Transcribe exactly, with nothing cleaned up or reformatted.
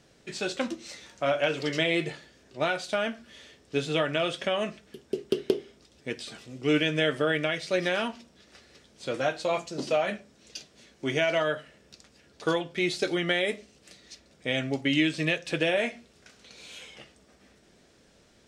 System, uh, as we made last time. This is our nose cone. It's glued in there very nicely now. So that's off to the side. We had our curled piece that we made, and we'll be using it today.